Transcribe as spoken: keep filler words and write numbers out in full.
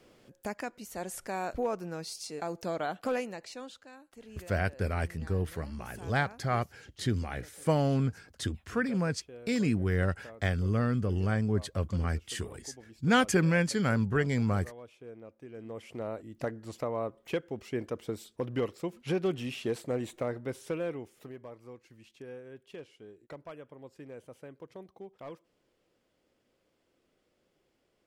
Taka pisarska płodność autora. Kolejna książka. The fact that I can go from my laptop to my phone to pretty much anywhere and learn the language of my choice. Not to mention I'm bringing my... na tyle nośna i tak została ciepło przyjęta przez odbiorców, że do dziś jest na listach bestsellerów, co mnie bardzo oczywiście cieszy. Kampania promocyjna jest na samym początku, a już